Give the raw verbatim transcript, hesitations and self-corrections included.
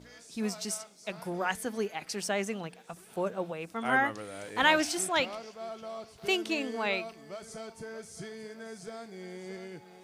he was just aggressively exercising like a foot away from her. I remember that, yeah. And I was just like thinking like